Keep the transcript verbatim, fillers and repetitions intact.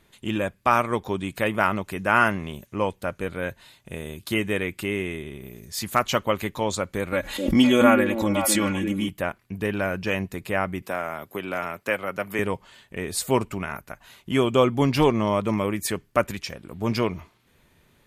il parroco di Caivano, che da anni lotta per eh, chiedere che si faccia qualche cosa per migliorare le condizioni di vita della gente che abita quella terra davvero eh, sfortunata. Io do il buongiorno a Don Maurizio Patriciello. Buongiorno.